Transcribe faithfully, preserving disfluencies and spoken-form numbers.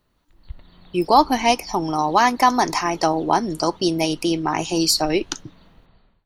如果佢喺銅鑼灣金文泰道搵唔到便利店買汽水